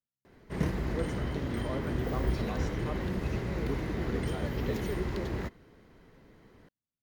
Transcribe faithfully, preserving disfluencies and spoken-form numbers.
Kurz nachdem die Räuber die Bank verlassen hatten, wurde die Polizei bestellt.